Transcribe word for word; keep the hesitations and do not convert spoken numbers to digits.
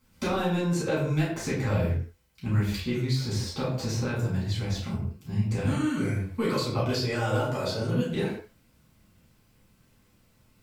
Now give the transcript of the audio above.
Diamonds of Mexico and refused to stop to serve them in his restaurant. There you go. We got some publicity out of that person, haven't we? Yeah.